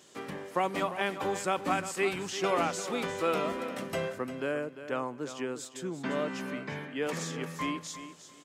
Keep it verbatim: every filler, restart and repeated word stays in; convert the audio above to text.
From your ankles up, I'd say you sure are sweet, but from there down, there's just too much feet. Yes, your feet.